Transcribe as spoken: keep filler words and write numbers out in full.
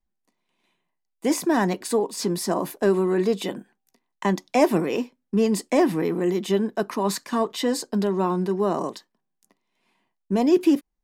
This man exalts himself over religion, and every means every religion across cultures and around the world. Many people